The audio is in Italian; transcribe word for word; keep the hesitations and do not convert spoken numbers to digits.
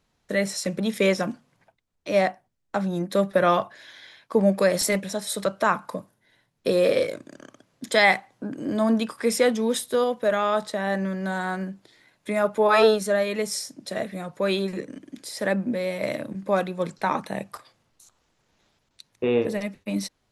Tre si è sempre difesa e ha vinto, però comunque è sempre stato sotto attacco. E cioè, non dico che sia giusto, però cioè, non- prima o poi Israele, s- cioè, prima o poi si sarebbe un po' rivoltata, ecco. E Cosa ne pensi?